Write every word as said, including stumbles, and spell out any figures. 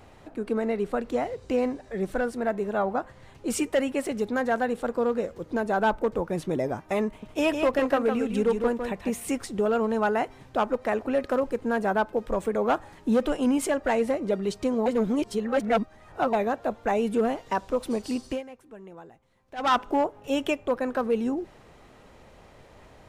क्योंकि मैंने रिफ़र किया है, टेन रेफरेंस मेरा दिख रहा होगा। इसी तरीके से जितना ज़्यादा रिफ़र करोगे उतना ज़्यादा आपको टोकन्स मिलेगा। एंड एक टोकन का value zero point thirty six dollar होने वाला है। तो आप लोग कैलकुलेट करो कितना ज़्यादा आपको प्रॉफिट होगा। ये तो इनिशियल प्राइस है, जब लिस्टिंग होगी चिल्वर जब अब आएगा तब प्राइस जो है अप्रोक्सीमेटली टेन एक्स बढ़ने वाला है। तब आपको एक एक टोकन का वैल्यू